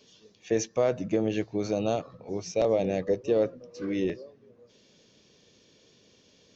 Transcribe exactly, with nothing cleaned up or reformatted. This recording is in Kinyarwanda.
Fesipadi igamije kuzana ubusabane hagati y'abahatuye.